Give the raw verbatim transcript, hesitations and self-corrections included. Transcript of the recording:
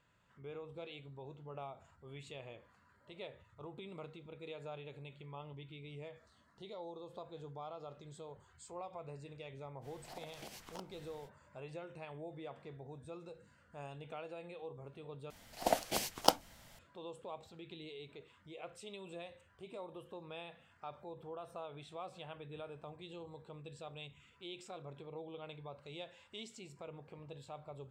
बेरोजगारी एक बहुत बड़ा विषय है। ठीक है, रूटीन भर्ती प्रक्रिया जारी रखने की मांग भी की गई है। ठीक है, और दोस्तों आपके जो बारह हज़ार तीन सौ सोलह पद हैं जिनके एग्ज़ाम हो चुके हैं उनके जो रिजल्ट हैं वो भी आपके बहुत जल्द निकाले जाएंगे और भर्तियों को जल्द। तो दोस्तों आप सभी के लिए एक ये अच्छी न्यूज़ है। ठीक है, और दोस्तों मैं आपको थोड़ा सा विश्वास यहाँ पे दिला देता हूँ कि जो मुख्यमंत्री साहब ने एक साल भर्ती पर रोक लगाने की बात कही है, इस चीज़ पर मुख्यमंत्री साहब का जो